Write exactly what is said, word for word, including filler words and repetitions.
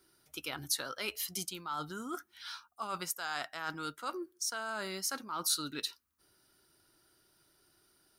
de gerne have tørret af, fordi de er meget hvide, og hvis der er noget på dem, så, øh, så er det meget tydeligt.